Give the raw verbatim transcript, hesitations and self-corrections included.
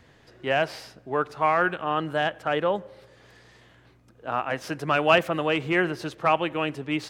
Yes, worked hard on that title. Uh, I said to my wife on the way here, this is probably going to be